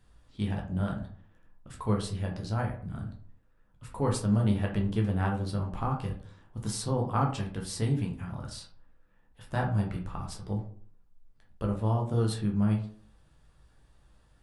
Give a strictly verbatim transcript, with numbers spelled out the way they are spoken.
He had none. Of course he had desired none. Of course the money had been given out of his own pocket with the sole object of saving Alice, if that might be possible. But of all those who might